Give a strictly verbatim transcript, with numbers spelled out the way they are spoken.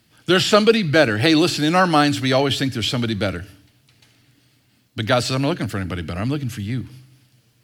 There's somebody better. Hey, listen, in our minds, we always think there's somebody better. But God says, I'm not looking for anybody better. I'm looking for you.